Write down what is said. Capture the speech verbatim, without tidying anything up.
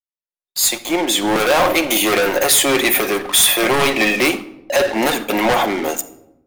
seg yimezwura i yegren asurif deg usefru ilelli Adnaf Ben Muḥemmed.